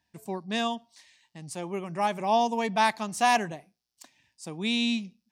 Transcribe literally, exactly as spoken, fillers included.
to Fort Mill. And so we're going to drive it all the way back on Saturday. So we